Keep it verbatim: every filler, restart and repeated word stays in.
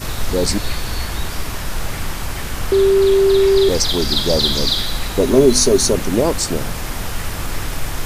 That's that's with the government. But let me say something else now.